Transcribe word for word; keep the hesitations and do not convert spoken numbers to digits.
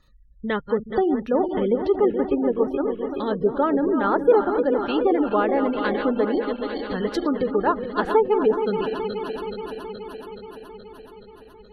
నా కొత్త ఇంట్లో ఎలక్ట్రికల్ ఫిట్టింగ్ల కోసం ఆ దుకాణం నాసిరకపు గల తీగలను వాడాలని అనుకుందని తలుచుకుంటే కూడా అసహ్యం వేస్తుంది.